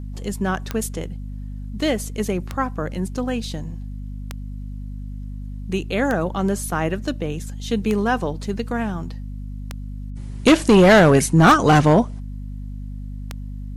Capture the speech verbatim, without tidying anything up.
is not twisted. This is a proper installation. The arrow on the side of the base should be level to the ground. If the arrow is not level,